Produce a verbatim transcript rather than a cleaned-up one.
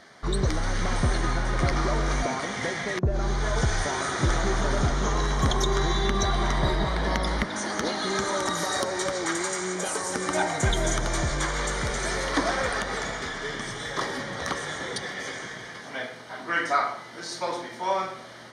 Great time. This is supposed to be fun.